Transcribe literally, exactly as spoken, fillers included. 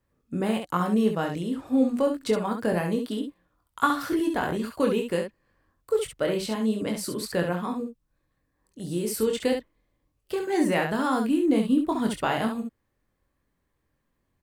میں آنے والی ہوم ورک جمع کرانے کی آخری تاریخ کو لے کر کچھ پریشانی محسوس کر رہا ہوں، یہ سوچ کر کہ میں زیادہ آگے نہیں پہنچ پایا ہوں۔